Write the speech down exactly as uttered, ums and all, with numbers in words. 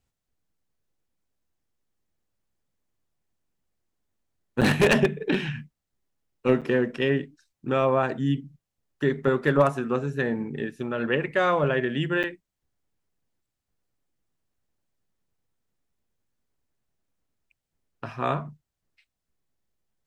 Ok, ok. No, va. ¿Y qué, pero qué lo haces? ¿Lo haces en, es en una alberca o al aire libre? Ajá.